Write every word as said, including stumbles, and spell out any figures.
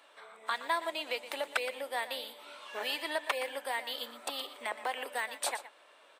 అన్నామని వ్యక్తుల పేర్లు గాని, వీధుల పేర్లు గాని, ఇంటి నెంబర్లు గాని చెప్ప